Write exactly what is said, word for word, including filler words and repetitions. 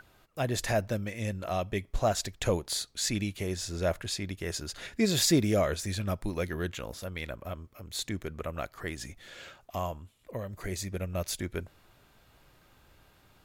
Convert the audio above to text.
I just had them in uh, big plastic totes, C D cases after C D cases. These are C D Rs. These are not bootleg originals. I mean, I'm I'm I'm stupid, but I'm not crazy, um, or I'm crazy, but I'm not stupid.